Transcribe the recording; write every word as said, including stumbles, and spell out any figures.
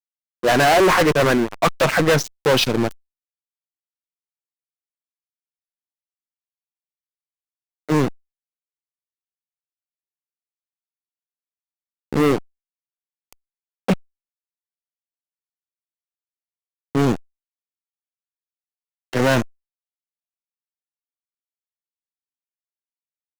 يعني اقل حاجه تمانية، اكتر حاجه ستاشر مثلا. امم امم امم تمام.